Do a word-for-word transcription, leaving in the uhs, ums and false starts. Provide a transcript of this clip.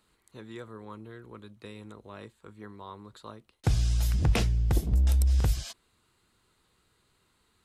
Have you ever wondered what a day in the life of your mom looks like?